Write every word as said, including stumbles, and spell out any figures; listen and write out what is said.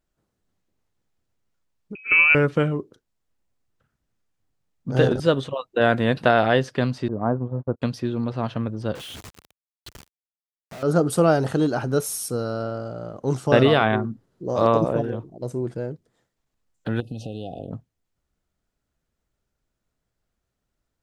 آه، فاهم. بت- آه، بتزهق بسرعة ازاي؟ يعني انت عايز كام سيزون؟ عايز مسلسل كام سيزون مثلا عشان ما تزهقش؟ ازهق بسرعة يعني، خلي الأحداث اون فاير على سريعة طول. يعني. اون اه فاير ايوه. على طول، فاهم. الريتم سريع ايوه.